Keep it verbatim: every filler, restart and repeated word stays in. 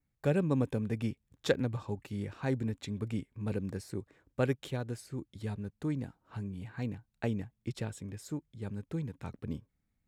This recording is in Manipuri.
ꯀꯔꯝꯕ ꯃꯇꯝꯗꯒꯤ ꯆꯠꯅꯕ ꯍꯧꯈꯤ ꯍꯥꯏꯕꯅꯆꯤꯡꯕꯒꯤ ꯃꯔꯝꯗꯁꯨ ꯄꯔꯤꯈ꯭ꯌꯥꯗꯁꯨ ꯌꯥꯝꯅ ꯇꯣꯏꯅ ꯍꯪꯉꯤ ꯍꯥꯏꯅ ꯑꯩꯅ ꯏꯆꯥꯁꯤꯡꯗꯁꯨ ꯌꯥꯝꯅ ꯇꯣꯏꯅ ꯇꯥꯛꯄꯅꯤ꯫